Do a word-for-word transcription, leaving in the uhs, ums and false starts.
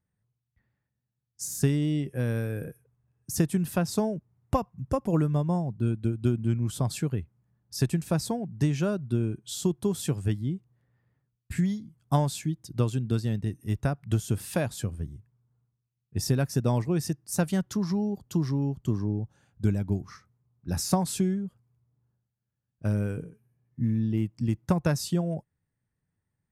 C'est euh, c'est une façon, pas, pas pour le moment, de, de, de, de nous censurer. C'est une façon déjà de s'auto-surveiller, puis ensuite, dans une deuxième étape, de se faire surveiller. Et c'est là que c'est dangereux, et c'est, ça vient toujours, toujours, toujours de la gauche. La censure, euh, les, les tentations